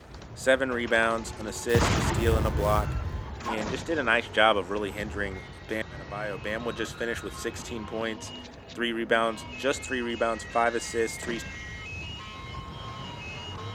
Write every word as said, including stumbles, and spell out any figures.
Seven rebounds, an assist, a steal, and a block, and just did a nice job of really hindering Bam Adebayo. Bam would just finish with sixteen points, three rebounds, just three rebounds, five assists, three